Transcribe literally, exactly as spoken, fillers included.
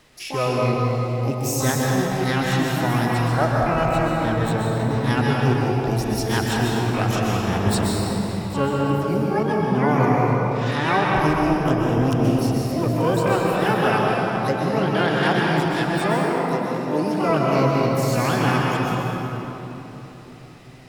show you exactly how to find our products on Amazon and how to do your business absolutely crushing on Amazon. So if you want to know how people are doing this, if you're the first time found out that you want to know how to use Amazon, then please go ahead and sign up